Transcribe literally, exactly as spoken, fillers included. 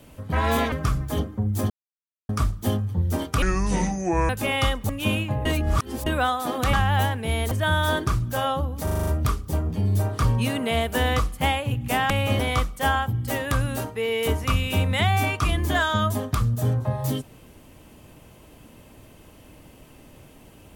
You never take a minute off, too busy making dough.